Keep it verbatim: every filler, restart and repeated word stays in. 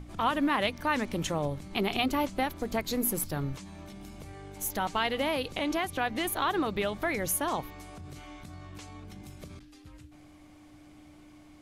automatic climate control, and an anti-theft protection system. Stop by today and test drive this automobile for yourself.